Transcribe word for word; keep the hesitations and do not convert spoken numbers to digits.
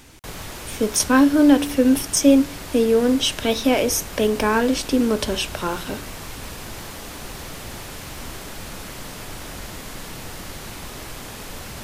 Für zweihundertfünfzehn Millionen Sprecher ist Bengalisch die Muttersprache.